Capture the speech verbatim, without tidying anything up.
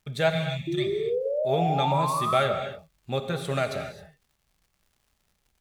ପୂଜାର ମନ୍ତ୍ର ଓଁ ନମଃ ଶିବାୟ ମୋତେ ଶୁଣାଯାଏ।